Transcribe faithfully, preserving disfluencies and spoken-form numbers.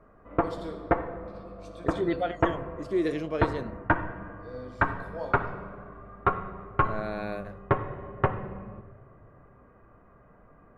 Moi, je te... je te Est-ce qu'il est parisien? Est-ce qu'il est des régions parisiennes? euh, Je crois, oui. Euh...